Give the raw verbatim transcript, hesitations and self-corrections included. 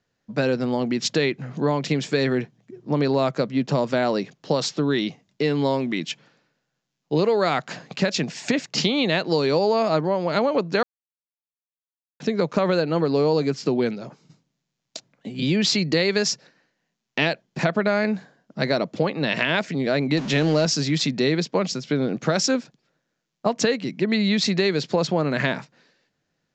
better than Long Beach State. Wrong team's favored. Let me lock up Utah Valley plus three in Long Beach. Little Rock catching fifteen at Loyola. I went, I went with their. I think they'll cover that number. Loyola gets the win though. U C Davis at Pepperdine. I got a point and a half, and I can get Jim Less's U C Davis bunch. That's been impressive. I'll take it. Give me U C Davis plus one and a half.